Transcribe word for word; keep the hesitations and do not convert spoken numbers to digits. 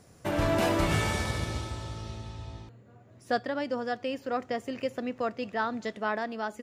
सत्रह मई दो हजार तेईस सुरौठ तहसील के समीपवर्ती ग्राम जटवाड़ा निवासी